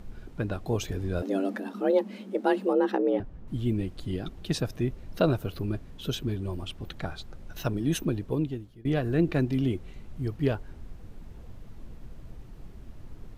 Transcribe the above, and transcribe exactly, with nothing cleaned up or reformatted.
πεντακόσια δηλαδή ολόκληρα χρόνια, υπάρχει μονάχα μία γυναικεία και σε αυτή θα αναφερθούμε στο σημερινό μας podcast. Θα μιλήσουμε λοιπόν για την κυρία Λέν Καντιλή, η οποία